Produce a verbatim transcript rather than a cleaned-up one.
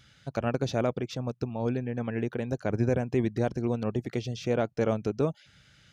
ಕರ್ನಾಟಕ ಶಾಲಾ ಪರೀಕ್ಷೆ ಮತ್ತು ಮೌಲ್ಯ ನಿರ್ಣಯ ಮಂಡಳಿ ಕಡೆಯಿಂದ ಕರೆದಿದ್ದಾರೆ ಅಂತ ವಿದ್ಯಾರ್ಥಿಗಳಿಗೆ ಒಂದು ನೋಟಿಫಿಕೇಶನ್ ಶೇರ್ ಆಗ್ತಾ ಇರುವಂಥದ್ದು.